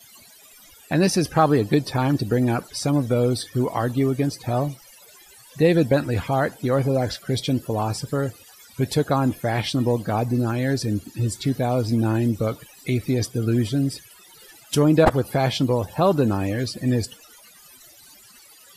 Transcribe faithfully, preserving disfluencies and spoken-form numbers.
And this is probably a good time to bring up some of those who argue against hell. David Bentley Hart, the Orthodox Christian philosopher who took on fashionable God deniers in his two thousand nine book, Atheist Delusions, joined up with fashionable hell deniers in his